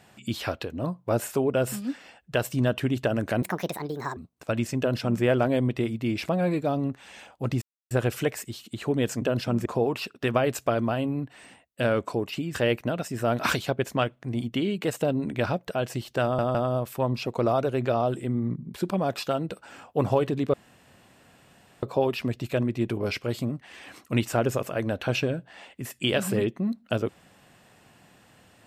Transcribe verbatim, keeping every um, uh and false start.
ich hatte, ne? War es so, dass, mhm. dass die natürlich dann ein ganz konkretes Anliegen haben. Weil die sind dann schon sehr lange mit der Idee schwanger gegangen und dieser Reflex, ich, ich hole mir jetzt dann schon einen Coach, der war jetzt bei meinen äh, Coaches trägt, ne? Dass sie sagen, ach, ich habe jetzt mal eine Idee gestern gehabt, als ich da vorm Schokoladeregal im Supermarkt stand und heute lieber Coach, möchte ich gerne mit dir drüber sprechen und ich zahle das aus eigener Tasche, ist eher mhm. selten, also